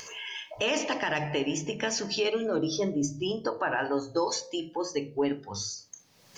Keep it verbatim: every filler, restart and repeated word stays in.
Esta característica sugiere un origen distinto para los dos tipos de cuerpos.